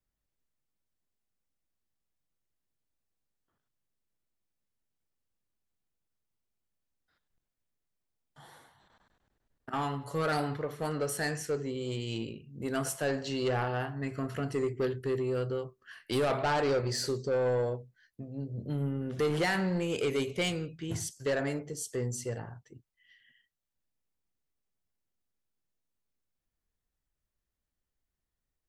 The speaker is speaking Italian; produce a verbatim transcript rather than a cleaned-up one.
Ho ancora un profondo senso di, di nostalgia nei confronti di quel periodo. Io a Bari ho vissuto mm, degli anni e dei tempi s- veramente spensierati.